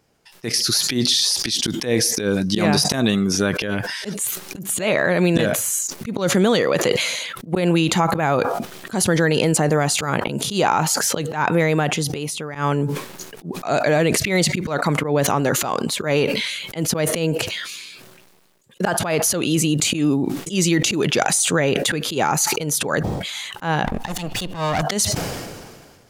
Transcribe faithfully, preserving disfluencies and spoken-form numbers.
text to speech, speech to text, uh, the yeah. understanding is like uh, it's it's there. I mean, yeah. it's people are familiar with it. When we talk about customer journey inside the restaurant and kiosks, like that very much is based around uh, an experience people are comfortable with on their phones, right? And so I think that's why it's so easy to easier to adjust, right, to a kiosk in store. Uh, I think people at this